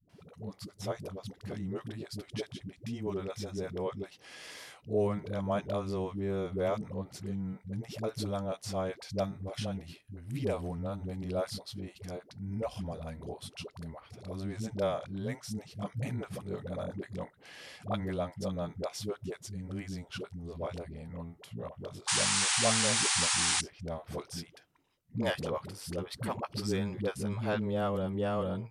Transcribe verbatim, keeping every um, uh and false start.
uns gezeigt hat, was mit K I möglich ist. Durch ChatGPT wurde das ja sehr deutlich. Und er meint also, wir werden uns in nicht allzu langer Zeit dann wahrscheinlich wieder wundern, wenn die Leistungsfähigkeit nochmal einen großen Schritt gemacht hat. Also wir sind da längst nicht am Ende von irgendeiner Entwicklung angelangt, sondern das wird jetzt in riesigen Schritten so weitergehen. Und ja, das ist dann eine spannende Entwicklung, die sich da vollzieht. Ja, ich glaube auch, das ist, glaube ich, kaum abzusehen, wie das im halben Jahr oder im Jahr oder